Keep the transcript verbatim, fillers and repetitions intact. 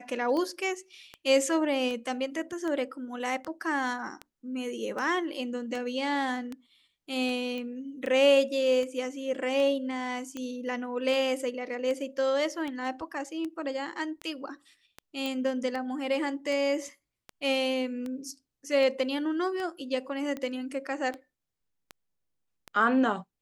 que la busques. Es sobre, también trata sobre como la época medieval, en donde habían em, reyes y así reinas y la nobleza y la realeza y todo eso en la época así por allá antigua, en donde las mujeres antes em, se tenían un novio y ya con ese tenían que casar. Anda.